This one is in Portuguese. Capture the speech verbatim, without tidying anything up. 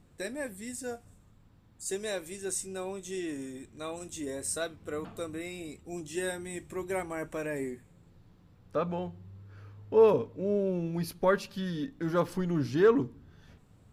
Até me avisa, você me avisa assim na onde, na onde é, sabe? Para eu também um dia me programar para ir. Tá bom. Ô, um, um esporte que eu já fui no gelo